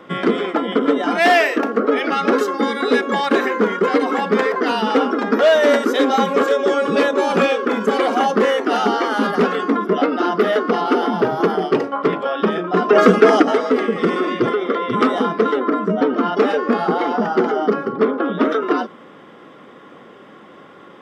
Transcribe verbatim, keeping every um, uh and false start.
আরে এই মানুষ মরলে পরে বিচার হবে কার এই সেই মানুষ মরলে পরে বিচার হবে কার আমি বুঝলাম না ব্যাপার কি বলে মানুষ মরে আমি বুঝলাম না ব্যাপার